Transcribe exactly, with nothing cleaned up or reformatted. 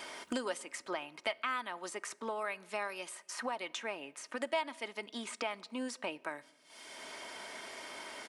Lewis explained that Anna was exploring various sweated trades for the benefit of an East End newspaper.